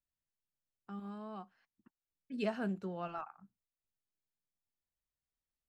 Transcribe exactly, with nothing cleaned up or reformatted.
哦，也很多了。